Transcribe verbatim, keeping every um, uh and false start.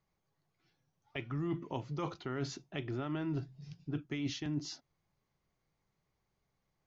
A group of doctors examined the patients.